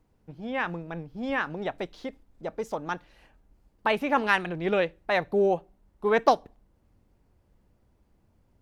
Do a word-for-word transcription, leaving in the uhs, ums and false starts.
เฮี้ยมึงมันเฮี้ยมึงอย่าไปคิดอย่าไปสนมันไปที่ทำงานมันเดี๋ยวนี้เลยไปกับกูกูไปตบ